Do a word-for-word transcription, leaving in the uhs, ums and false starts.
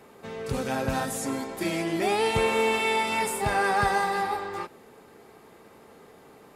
Toda la sutileza